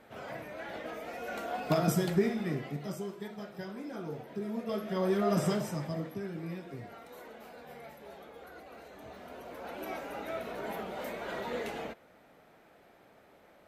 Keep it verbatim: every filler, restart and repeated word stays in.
Para servirle, esta orquesta Camínalo, tributo al caballero de la salsa, para ustedes, mi gente.